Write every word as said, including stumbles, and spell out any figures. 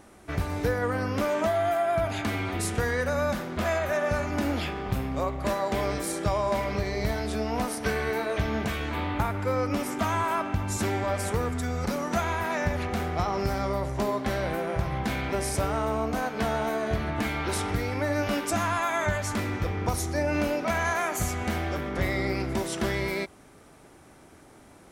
There in the road, straight ahead, a car was stalled, the engine was dead. I couldn't stop, so I swerved to the right. I'll never forget the sound that night, the screaming tires, the busting glass, the painful scream.